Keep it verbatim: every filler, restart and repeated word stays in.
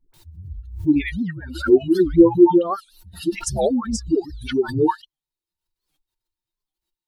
It's always more